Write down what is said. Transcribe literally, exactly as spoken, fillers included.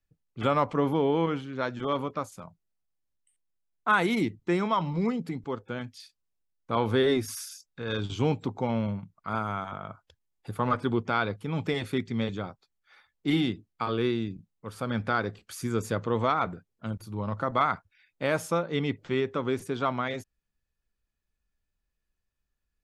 Já não aprovou hoje, já adiou a votação. Aí tem uma muito importante, talvez é, junto com a reforma tributária, que não tem efeito imediato, e a lei orçamentária, que precisa ser aprovada antes do ano acabar, essa M P talvez seja mais